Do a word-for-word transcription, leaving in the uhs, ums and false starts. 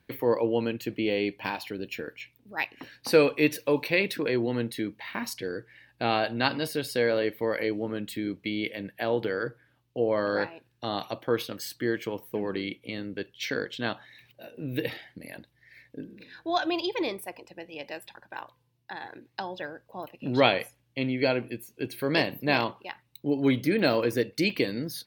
for a woman to be a pastor of the church. Right. So it's okay to a woman to pastor, uh, not necessarily for a woman to be an elder or right. uh, a person of spiritual authority in the church. Now, uh, the, man. Well, I mean, even in Second Timothy, it does talk about um, elder qualifications. Right. And you got to, it's, it's for men. It's, now, yeah. what we do know is that deacons